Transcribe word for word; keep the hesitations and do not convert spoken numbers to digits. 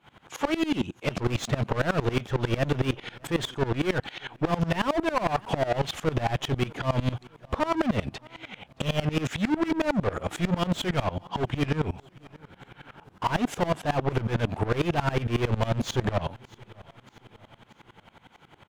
free, at least temporarily, till the end of the fiscal year. Well, now there are calls for that to become permanent. And if you remember a few months ago, hope you do, I thought that would have been a great idea months ago.